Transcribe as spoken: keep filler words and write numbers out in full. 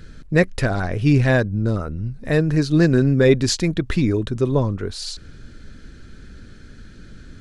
Necktie he had none, and his linen made distinct appeal to the laundress.